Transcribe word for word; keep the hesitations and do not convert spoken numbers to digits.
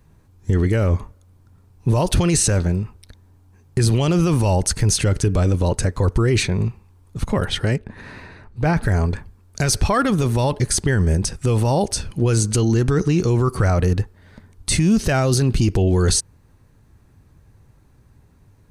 Here we go. Vault twenty-seven is one of the vaults constructed by the Vault-Tec Corporation. Of course, right? Background. As part of the Vault experiment, the vault was deliberately overcrowded. two thousand people were